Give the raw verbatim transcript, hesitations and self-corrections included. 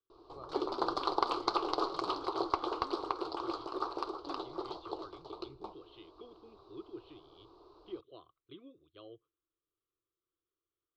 电话零五五幺。